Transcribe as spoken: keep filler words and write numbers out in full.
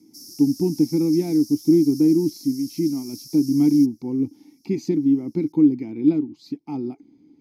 un ponte ferroviario costruito dai russi vicino alla città di Mariupol che serviva per collegare la Russia alla